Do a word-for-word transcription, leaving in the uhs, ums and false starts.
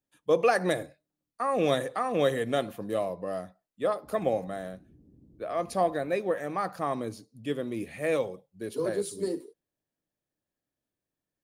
But black men, I don't want I don't want to hear nothing from y'all, bro. Y'all, come on, man. I'm talking. They were in my comments giving me hell this Georgia past Smith. week.